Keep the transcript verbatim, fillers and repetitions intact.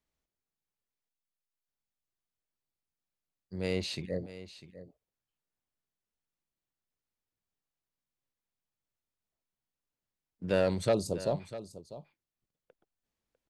ماشي جامد. ماشي جامد. ده مسلسل ده صح؟ مسلسل صح؟